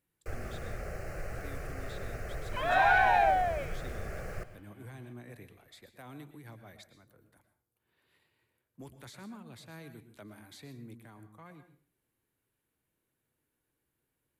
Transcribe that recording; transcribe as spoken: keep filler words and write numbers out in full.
ja ne on yhä enemmän erilaisia. Tämä on niin kuin ihan väistämätöntä. Mutta samalla säilyttämään sen, mikä on kaikki